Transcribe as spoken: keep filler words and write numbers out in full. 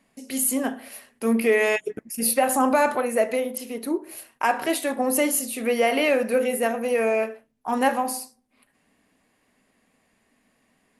piscine. Donc, euh, c'est super sympa pour les apéritifs et tout. Après, je te conseille, si tu veux y aller, euh, de réserver euh, en avance.